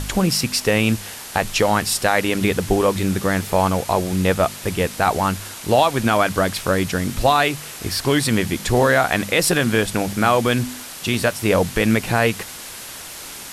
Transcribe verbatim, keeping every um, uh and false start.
twenty sixteen at Giants Stadium to get the Bulldogs into the grand final. I will never forget that one. Live with no ad breaks free during play, exclusive in Victoria, and Essendon versus North Melbourne. Geez, that's the old Ben McKay